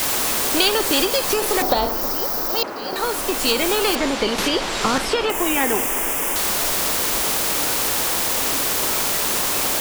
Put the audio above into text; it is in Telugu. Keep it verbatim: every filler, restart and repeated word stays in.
నేను తిరిగి ఇచ్చేసిన ప్యాకేజీ మీ మెయిన్ హౌస్కి చేరనే లేదని తెలిసి ఆశ్చర్యపోయాను.